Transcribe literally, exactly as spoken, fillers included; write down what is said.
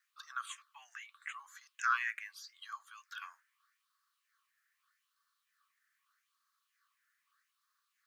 in a Football League trophy tie against Yeovil Town.